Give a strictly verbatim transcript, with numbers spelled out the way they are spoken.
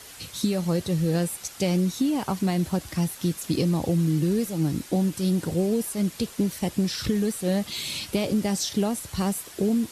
hier heute hörst. Denn hier auf meinem Podcast geht es wie immer um Lösungen, um den großen, dicken, fetten Schlüssel, der in das Schloss passt, um